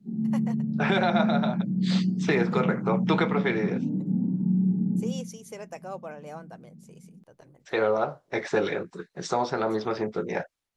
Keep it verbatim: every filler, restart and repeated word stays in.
Sí, es correcto. ¿Tú qué preferirías? Sí, sí, ser atacado por el león también. Sí, sí, totalmente. Sí, ¿verdad? Excelente. Estamos en la misma sintonía.